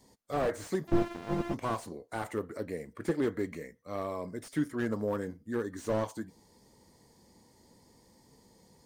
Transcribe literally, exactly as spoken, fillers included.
All right, so sleep impossible after a, a game, particularly a big game. Um, it's two, three in the morning. You're exhausted.